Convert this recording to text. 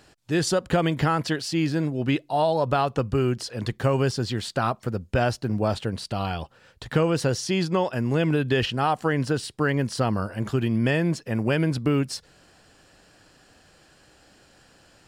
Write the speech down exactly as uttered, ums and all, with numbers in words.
This upcoming concert season will be all about the boots, and Tecovas is your stop for the best in Western style. Tecovas has seasonal and limited edition offerings this spring and summer, including men's and women's boots,